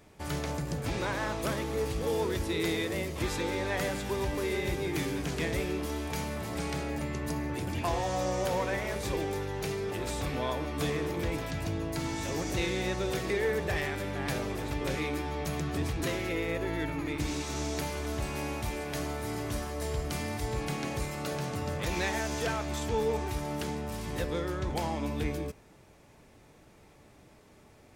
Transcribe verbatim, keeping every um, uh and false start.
I think it's warranted, and kissing ass will play you the game. Heart and soul, just somewhat with me. So whenever you're down and out, just play this letter to me. And that job you swore never wanna leave.